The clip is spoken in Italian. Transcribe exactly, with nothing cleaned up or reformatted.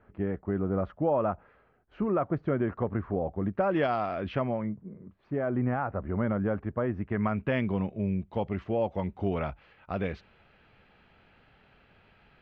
che è quello della scuola. Sulla questione del coprifuoco, l'Italia diciamo, in, si è allineata più o meno agli altri paesi che mantengono un coprifuoco ancora adesso.